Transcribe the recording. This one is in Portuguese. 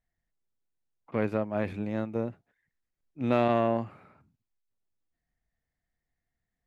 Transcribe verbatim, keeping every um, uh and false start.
Coisa mais linda. Não.